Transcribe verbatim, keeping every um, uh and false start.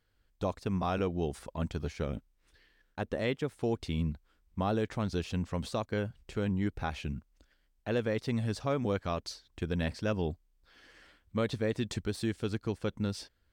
Doctor Milo Wolf onto the show. At the age of fourteen, Milo transitioned from soccer to a new passion, elevating his home workouts to the next level. Motivated to pursue physical fitness,